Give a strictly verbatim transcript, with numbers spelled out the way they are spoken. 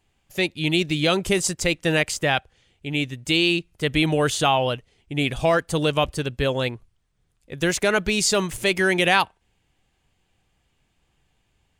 I think you need the young kids to take the next step. You need the D to be more solid. You need Hart to live up to the billing. There's going to be some figuring it out.